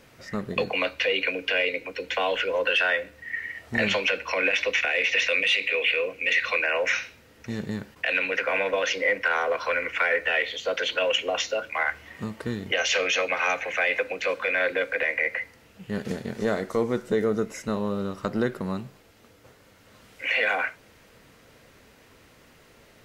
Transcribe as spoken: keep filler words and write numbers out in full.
Snap ik. Ook omdat ik twee keer moet trainen. Ik moet om twaalf uur al er zijn. Ja. En soms heb ik gewoon les tot vijf, dus dan mis ik heel veel. Dan mis ik gewoon de helft. Ja, ja. En dan moet ik allemaal wel zien in te halen, gewoon in mijn vrije tijd. Dus dat is wel eens lastig, maar okay. ja, sowieso mijn H A V O vijf, dat moet wel kunnen lukken, denk ik. Ja, ja, ja. ja ik, hoop het, ik hoop dat het snel uh, gaat lukken, man. Ja.